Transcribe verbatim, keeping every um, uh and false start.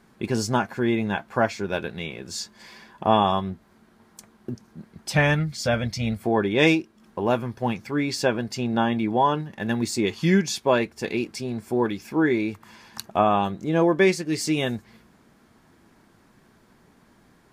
because it's not creating that pressure that it needs. Um, ten, seventeen forty-eight, eleven point three, seventeen ninety-one, and then we see a huge spike to eighteen forty-three. Um, you know, we're basically seeing